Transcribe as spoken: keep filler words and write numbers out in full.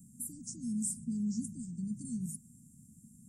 sete anos foi registrada no trânsito.